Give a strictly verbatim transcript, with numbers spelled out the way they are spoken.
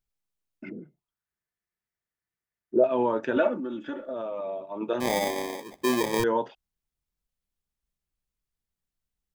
لأ، هو كلاعب الفرقة عندها أسلوب وهوية واضحة.